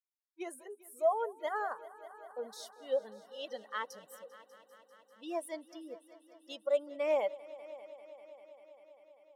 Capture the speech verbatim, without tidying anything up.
Wir sind so nah und spüren jeden Atemzug. Wir sind die, die bringen Nähe.